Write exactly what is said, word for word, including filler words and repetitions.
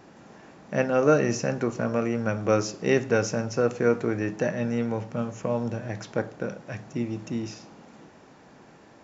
an alert is sent to family members if the sensors fail to detect any movement from the expected activities